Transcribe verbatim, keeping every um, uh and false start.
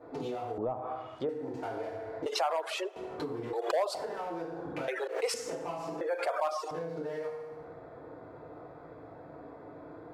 दिया होगा ये पूछा गया। ये चार ऑप्शन तो वीडियो को पॉज करें, ट्राई करें, इस कैपेसिटी का कैपेसिटेंस देगा